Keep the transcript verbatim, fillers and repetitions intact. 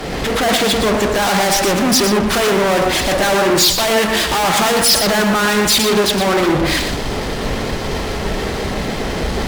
the precious book that thou hast given us. And we pray, Lord, that thou would inspire our hearts and our minds here this morning